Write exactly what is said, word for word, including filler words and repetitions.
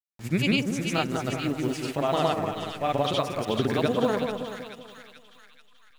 Вместе с нами на информацию вашего разговора.